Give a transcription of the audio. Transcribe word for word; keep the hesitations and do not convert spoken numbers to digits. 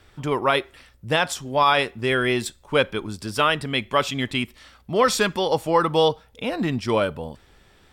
do it right. That's why there is Quip. It was designed to make brushing your teeth more simple, affordable, and enjoyable.